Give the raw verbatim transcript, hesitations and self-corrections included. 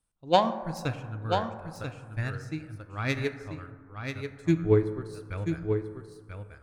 A long procession emerged, long procession of fantasy and variety of color, variety of two boys were spellbound. Two boys were spellbound.